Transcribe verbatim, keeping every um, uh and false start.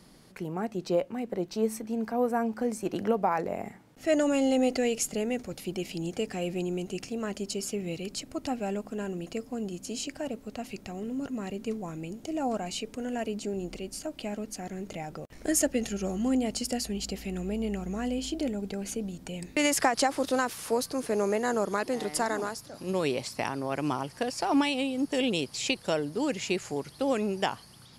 climatice, mai precis din cauza încălzirii globale. Fenomenele meteo extreme pot fi definite ca evenimente climatice severe ce pot avea loc în anumite condiții și care pot afecta un număr mare de oameni, de la orașe până la regiuni întregi sau chiar o țară întreagă. Însă pentru români acestea sunt niște fenomene normale și deloc deosebite. Credeți că acea furtună a fost un fenomen anormal pentru țara noastră? Nu este anormal, că s-au mai întâlnit și călduri și furtuni, da.